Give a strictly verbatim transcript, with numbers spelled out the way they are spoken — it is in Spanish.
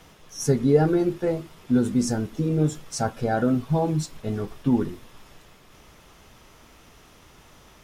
Seguidamente, los bizantinos saquearon Homs en octubre.